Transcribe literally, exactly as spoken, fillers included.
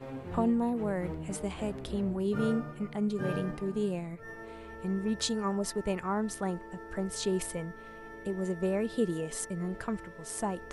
"'Pon my word," as the head came waving and undulating through the air, and reaching almost within arm's length of Prince Jason, it was a very hideous and uncomfortable sight.